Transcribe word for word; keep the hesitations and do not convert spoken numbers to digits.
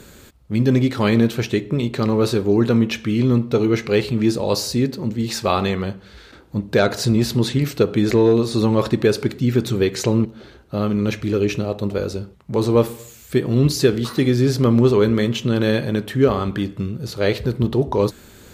Windenergie kann ich nicht verstecken, ich kann aber sehr wohl damit spielen und darüber sprechen, wie es aussieht und wie ich es wahrnehme. Und der Aktionismus hilft ein bisschen, sozusagen auch die Perspektive zu wechseln, äh, in einer spielerischen Art und Weise. Was aber für uns sehr wichtig ist, ist, man muss allen Menschen eine, eine Tür anbieten. Es reicht nicht nur Druck aus.